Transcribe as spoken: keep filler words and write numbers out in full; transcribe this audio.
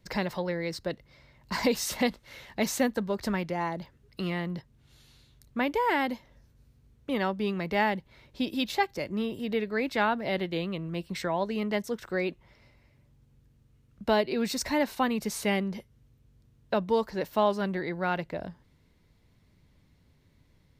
It's kind of hilarious, but I said, I sent the book to my dad, and my dad, you know, being my dad, he, he checked it, and he, he did a great job editing and making sure all the indents looked great. But it was just kind of funny to send a book that falls under erotica